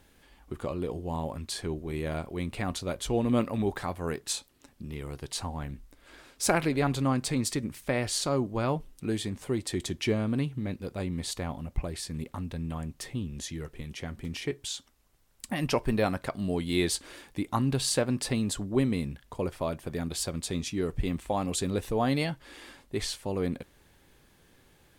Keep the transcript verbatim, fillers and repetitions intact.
we've got a little while until we uh, we encounter that tournament, and we'll cover it nearer the time. Sadly, the under nineteens didn't fare so well. Losing three two to Germany meant that they missed out on a place in the under nineteens European Championships. And dropping down a couple more years, the under seventeens women qualified for the under seventeens European finals in Lithuania. This following